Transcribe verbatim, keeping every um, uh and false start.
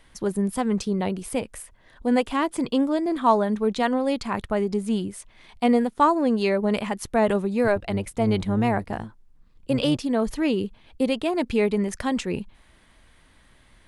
was in seventeen ninety-six, when the cats in England and Holland were generally attacked by the disease, and in the following year when it had spread over Europe and extended to America. In eighteen oh three, it again appeared in this country,